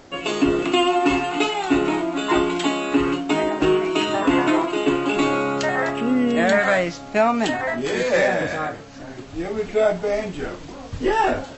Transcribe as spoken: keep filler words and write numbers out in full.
Everybody's filming. Yeah. You ever tried banjo? Yeah.